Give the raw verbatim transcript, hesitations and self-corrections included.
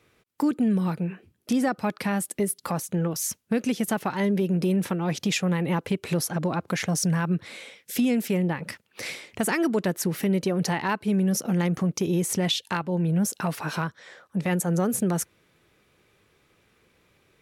Guten Morgen. Dieser Podcast ist kostenlos. Möglich ist er vor allem wegen denen von euch, die schon ein R P Plus Abo abgeschlossen haben. Vielen, vielen Dank. Das Angebot dazu findet ihr unter rp-online.de slash abo-aufwacher. Und wer uns ansonsten was